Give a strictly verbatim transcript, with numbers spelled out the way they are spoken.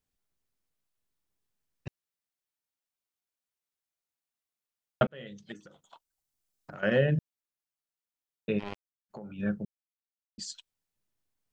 Listo. A ver, eh, comida, comida.